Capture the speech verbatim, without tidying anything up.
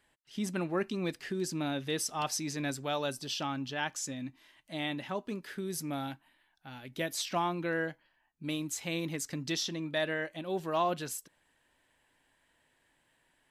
He's been working with Kuzma this offseason as well as Deshaun Jackson and helping Kuzma uh, get stronger, maintain his conditioning better, and overall just